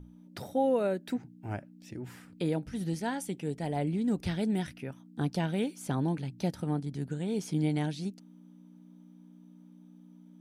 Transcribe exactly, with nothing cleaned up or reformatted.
trop euh, tout. Ouais, c'est ouf. Et en plus de ça, c'est que t'as la Lune au carré de Mercure. Un carré, c'est un angle à quatre-vingt-dix degrés et c'est une énergie